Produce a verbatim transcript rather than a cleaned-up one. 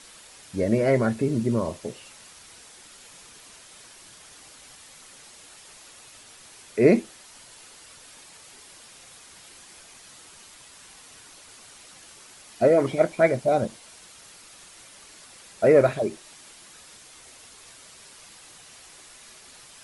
يعني ايه قايم على الفهم؟ دي ما اعرفهاش. ايه؟ ايوه مش عارف حاجه فعلا. ايوه ده حقيقي.